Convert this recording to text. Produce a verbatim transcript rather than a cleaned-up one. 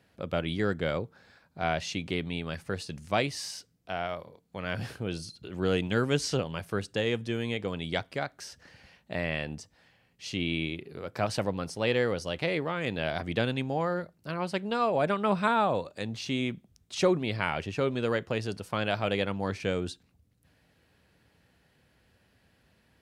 about a year ago. Uh, she gave me my first advice uh, when I was really nervous on my first day of doing it, going to Yuk Yuk's. And she, several months later, was like, hey, Ryan, uh, have you done any more? And I was like, no, I don't know how. And she showed me how. She showed me the right places to find out how to get on more shows.